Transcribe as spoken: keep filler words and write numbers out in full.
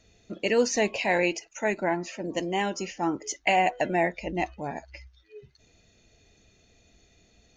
It also carried programs from the now-defunct Air America network.